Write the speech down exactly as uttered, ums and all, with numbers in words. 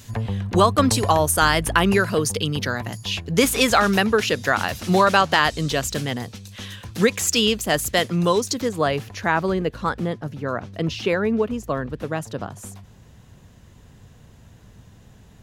Welcome to All Sides. I'm your host, Amy Juravich. This is our membership drive. More about that in just a minute. Rick Steves has spent most of his life traveling the continent of Europe and sharing what he's learned with the rest of us.